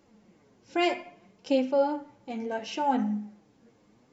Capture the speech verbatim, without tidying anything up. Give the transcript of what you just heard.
Fred Keifer and Lashawn